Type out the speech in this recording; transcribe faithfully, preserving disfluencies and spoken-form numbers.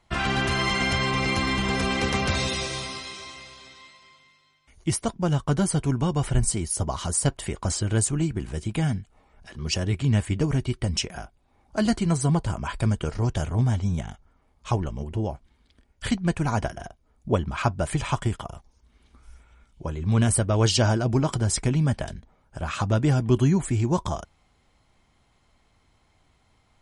استقبل قداسة البابا فرانسيس صباح السبت في قصر الرسولي بالفاتيكان المشاركين في دورة التنشئة التي نظمتها محكمة الروتا الرومانية حول موضوع خدمة العدالة والمحبة في الحقيقة. وللمناسبة وجه الأب الأقدس كلمة رحب بها بضيوفه وقال: